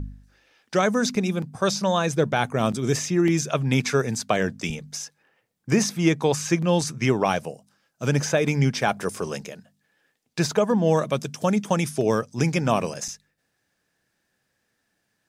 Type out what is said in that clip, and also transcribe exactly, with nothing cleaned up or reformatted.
Drivers can even personalize their backgrounds with a series of nature-inspired themes. This vehicle signals the arrival of an exciting new chapter for Lincoln. Discover more about the twenty twenty-four Lincoln Nautilus